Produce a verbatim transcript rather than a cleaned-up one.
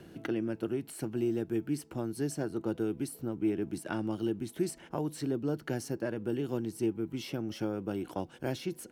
კლიმატური ცვლილებების ფონზე საზოგადოების ცნობიერების ამაღლებისთვის აუცილებლად გასატარებელი ღონისძიებების შემუშავება იყო, რაშიც